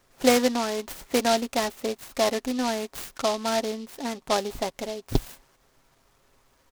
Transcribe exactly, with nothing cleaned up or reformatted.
flavonoids, phenolic acids, carotenoids, coumarins, and polysaccharides.